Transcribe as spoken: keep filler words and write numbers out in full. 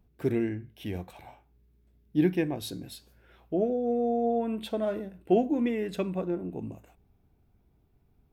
그를 기억하라. 이렇게 말씀해서 온 천하에 복음이 전파되는 곳마다